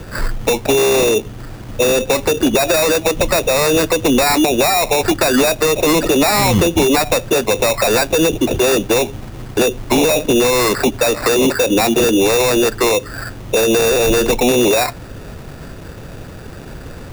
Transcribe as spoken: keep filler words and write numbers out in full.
es que eh, porque si ya de ahora he puesto casado, nos acostumbramos, wow, con fiscalía todo solucionado, mm. que una cualquier cosa, ojalá que nos suceda. Yo les pido al señor fiscal Félix Fernández de nuevo en, nuestro, en, en nuestra comunidad.